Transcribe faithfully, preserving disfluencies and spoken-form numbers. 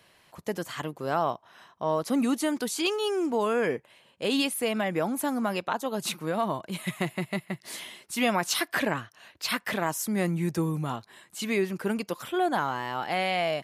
그때도 다르고요. 어, 전 요즘 또 싱잉볼 에이에스엠알 명상음악에 빠져가지고요. 집에 막 차크라, 차크라 수면 유도 음악. 집에 요즘 그런 게 또 흘러나와요. 에,